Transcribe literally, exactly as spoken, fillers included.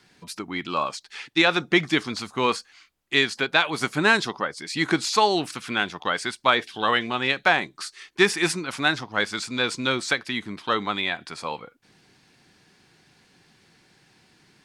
that we'd lost. The other big difference, of course, is that that was a financial crisis. You could solve the financial crisis by throwing money at banks. This isn't a financial crisis, and there's no sector you can throw money at to solve it.